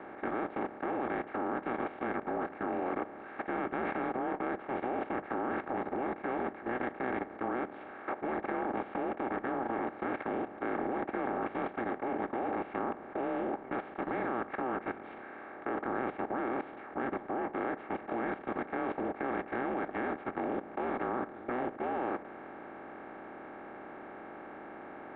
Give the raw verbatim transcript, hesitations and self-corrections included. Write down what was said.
Connectivity to enter the state of North Carolina. In addition, Normax was also charged with one count of communicating threats, one count of assault on a government official, and one count of resisting a public officer, all misdemeanor charges. After his arrest, Raymond Normax was placed in the Castle County Jail in Yanceyville under no bond.